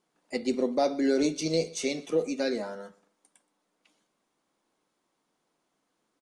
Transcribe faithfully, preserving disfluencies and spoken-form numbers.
È di probabile origine centro-italiana.